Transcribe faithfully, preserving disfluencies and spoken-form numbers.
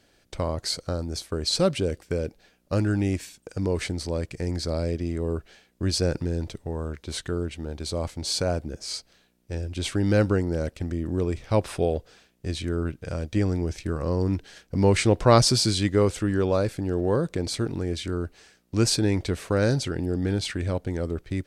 talks on this very subject, that underneath emotions like anxiety or resentment or discouragement is often sadness. And just remembering that can be really helpful as you're uh, dealing with your own emotional process as you go through your life and your work, and certainly as you're listening to friends or in your ministry helping other people.